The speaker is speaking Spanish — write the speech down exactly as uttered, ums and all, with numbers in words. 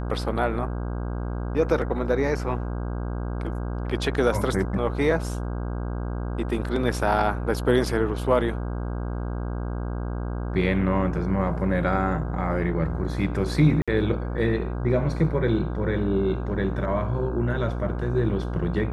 personal, ¿no? Yo te recomendaría eso, que, que cheques las tres Ok. tecnologías y te inclines a la experiencia del usuario. Bien, no, entonces me voy a poner a, a averiguar cursitos. Sí, el- eh, digamos que por el, por el, por el trabajo, una de las partes de los proyectos